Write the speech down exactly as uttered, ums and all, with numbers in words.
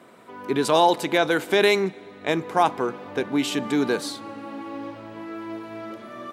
It is altogether fitting and proper that we should do this.